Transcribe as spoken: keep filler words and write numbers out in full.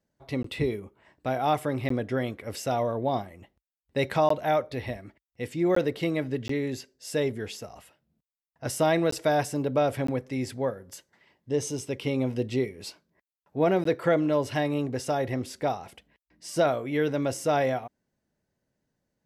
him to by offering him a drink of sour wine. They called out to him, "If you are the king of the Jews, save yourself." A sign was fastened above him with these words, "This is the King of the Jews." One of the criminals hanging beside him scoffed, "So, you're the Messiah."